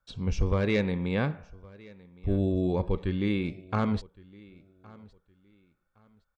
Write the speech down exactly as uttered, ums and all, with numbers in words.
με σοβαρή ανεμία που αποτελεί άμεση